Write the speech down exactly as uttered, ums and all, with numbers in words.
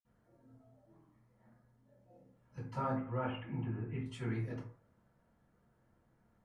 The tide rushed into the estuary at